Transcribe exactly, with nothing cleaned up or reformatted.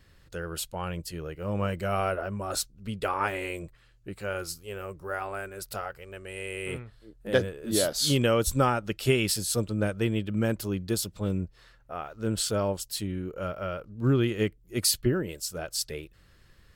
they're responding to, like, oh my God, I must be dying because, you know, Grelin is talking to me. Mm. And that, it's, yes. You know, it's not the case. It's something that they need to mentally discipline uh, themselves to uh, uh, really e- experience that state.